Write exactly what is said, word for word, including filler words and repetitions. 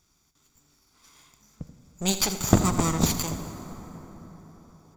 митинг в хабаровске